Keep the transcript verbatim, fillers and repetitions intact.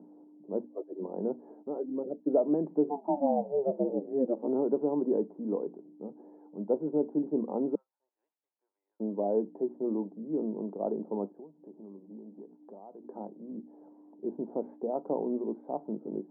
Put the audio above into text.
Weißt du, was ich meine? Also man hat gesagt, Mensch, das ist davon, dafür haben wir die I T-Leute. Ne? Und das ist natürlich im Ansatz, weil Technologie und, und gerade Informationstechnologie und jetzt gerade K I ist ein Verstärker unseres Schaffens und ist